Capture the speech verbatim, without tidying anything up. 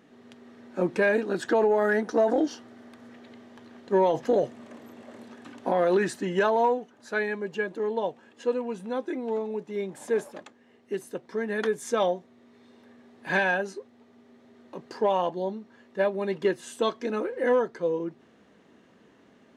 Okay, let's go to our ink levels. They're all full. Or at least the yellow, cyan, magenta are low. So there was nothing wrong with the ink system. It's the printhead itself has a problem that when it gets stuck in an error code,